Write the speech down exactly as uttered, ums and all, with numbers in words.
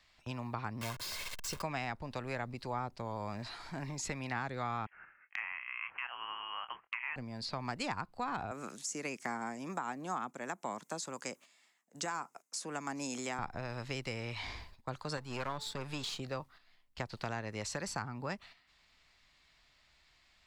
in un bagno. Siccome appunto lui era abituato in seminario a insomma di acqua, si reca in bagno, apre la porta, solo che già sulla maniglia eh, vede qualcosa di rosso e viscido che ha tutta l'aria di essere sangue.